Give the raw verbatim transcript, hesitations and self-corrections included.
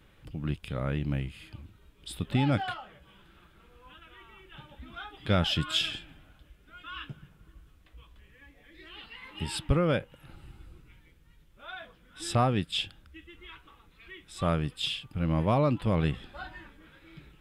publika, ima ih stotinak. Kašić iz prve. Savić. Savić prema Valantu, ali